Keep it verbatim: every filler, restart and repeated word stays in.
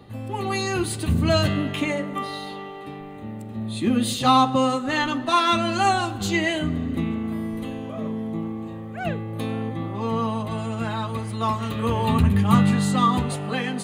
When we used to flirt and kiss, she was sharper than a bottle of gin. Oh, that was long ago, and the country songs playing